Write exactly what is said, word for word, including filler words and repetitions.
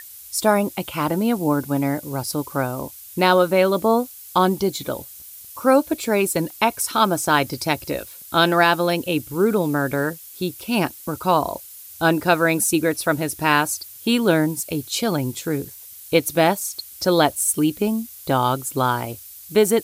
starring Academy Award winner Russell Crowe. Now available on digital. Crowe portrays an ex-homicide detective, unraveling a brutal murder he can't recall. Uncovering secrets from his past, he learns a chilling truth. It's best to let sleeping dogs lie. Visit